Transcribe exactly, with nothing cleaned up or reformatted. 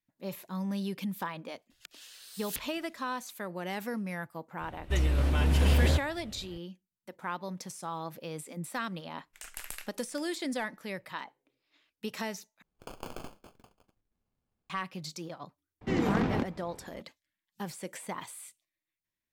if only you can find it. You'll pay the cost for whatever miracle product. For Charlotte G., the problem to solve is insomnia. But the solutions aren't clear-cut because package deal, part of adulthood, of success.